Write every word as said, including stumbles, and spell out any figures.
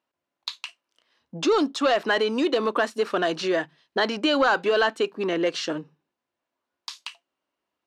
June twelfth na the New Democracy Day for Nigeria. Na the day where Abiola take win election.